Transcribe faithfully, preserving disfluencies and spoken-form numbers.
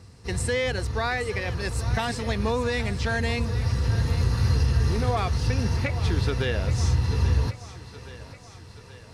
You can see it, it's bright, you can, it's constantly moving and churning. You know, I've seen pictures of this.